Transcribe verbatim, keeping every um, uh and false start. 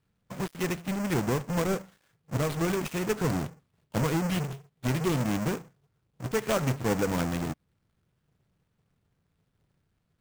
gerektiğini biliyor. Dört numara biraz böyle şeyde kalıyor. Ama Embiid geri döndüğünde bu tekrar bir problem haline geliyor.